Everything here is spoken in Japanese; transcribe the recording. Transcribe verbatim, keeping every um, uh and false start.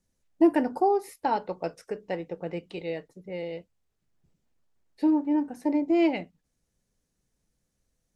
なんかあのコースターとか作ったりとかできるやつで、そうで、なんかそれで、